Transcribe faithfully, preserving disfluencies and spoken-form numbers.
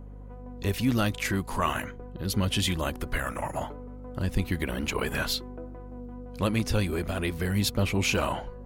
If you like true crime as much as you like the paranormal, I think you're going to enjoy this. Let me tell you about a very special show